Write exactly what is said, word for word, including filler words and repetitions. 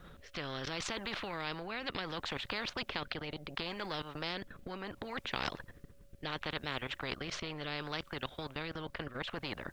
Still, as I said before, I am aware that my looks are scarcely calculated to gain the love of man, woman, or child. Not that it matters greatly, seeing that I am likely to hold very little converse with either.